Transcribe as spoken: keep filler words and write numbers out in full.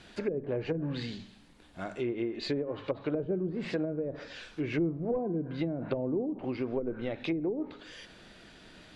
Avec la jalousie. Hein, et, et c'est parce que la jalousie, c'est l'inverse. Je vois le bien dans l'autre, ou je vois le bien qu'est l'autre,